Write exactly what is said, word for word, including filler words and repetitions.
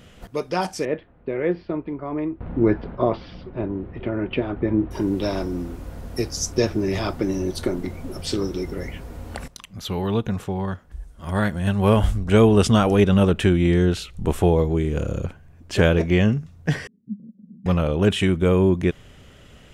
But that said, there is something coming with us and Eternal Champion, and um, it's definitely happening. It's going to be absolutely great. That's what we're looking for. All right, man. Well, Joe, let's not wait another two years before we uh, chat again. I'm going to let you go get